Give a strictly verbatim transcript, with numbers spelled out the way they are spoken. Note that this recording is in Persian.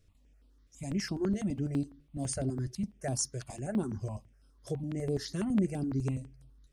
یعنی شما نمیدونی ناسلامتی دست به قلمم ها. خب نوشتن رو میگم دیگه.